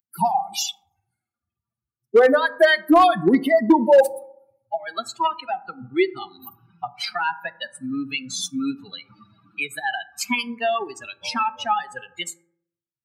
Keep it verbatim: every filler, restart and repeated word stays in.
Cause we're not that good. We can't do both. All right, let's talk about the rhythm of traffic that's moving smoothly. Is that a tango? Is it a cha-cha? Is it a disco?